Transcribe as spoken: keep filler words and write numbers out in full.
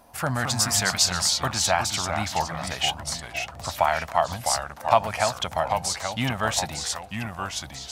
For emergency, for emergency services, services or disaster, or disaster relief organizations, relief organizations, for fire departments, for fire departments public health departments, public health universities, departments, universities,